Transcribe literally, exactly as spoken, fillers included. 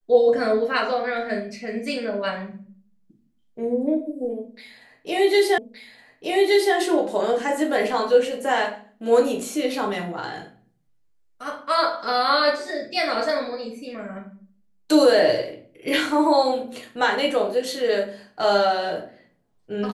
我我可能无法做那种很沉静的弯。嗯，因为就像因为就像是我朋友，他基本上就是在模拟器上面玩。啊啊啊！就是电脑上的模拟器吗？对，然后买那种就是呃。